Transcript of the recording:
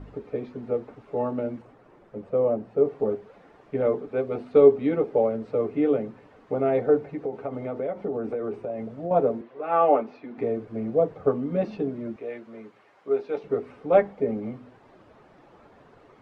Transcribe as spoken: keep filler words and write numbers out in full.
expectations of performance, and so on and so forth, you know, that was so beautiful and so healing. When I heard people coming up afterwards, they were saying, what allowance you gave me, what permission you gave me. It was just reflecting